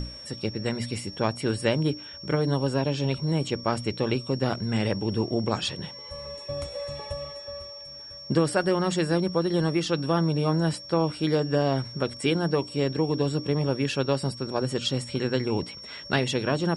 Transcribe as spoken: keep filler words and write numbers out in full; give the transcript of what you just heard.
Zbog epidemijske situacije u zemlji, broj novozaraženih neće pasti toliko da mere budu ublažene. Do sada je u našoj zemlji podijeljeno više od dva miliona sto hiljada vakcina, dok je drugu dozu primilo više od osamsto dvadeset šest hiljada ljudi. Najviše građana